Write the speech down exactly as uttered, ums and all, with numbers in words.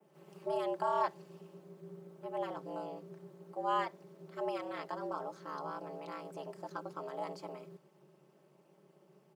ไม่งั้นก็ไม่เป็นไรหรอกมึงกูว่าถ้าไม่งั้นน่ะก็ต้องบอกลูกค้าว่ามันไม่ได้จริงๆคือเขาเพิ่งขอมาเลื่อนใช่ไหม